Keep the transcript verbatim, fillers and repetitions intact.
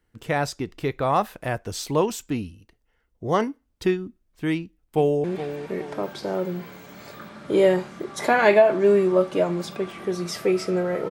Casket kickoff at the slow speed. One, two, three, four. It pops out and yeah, it's kind of, I got really lucky on this picture because he's facing the right way.